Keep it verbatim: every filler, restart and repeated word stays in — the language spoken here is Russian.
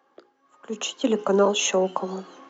включи телеканал щелково